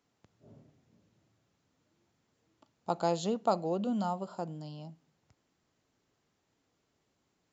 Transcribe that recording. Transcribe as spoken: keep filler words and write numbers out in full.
покажи погоду на выходные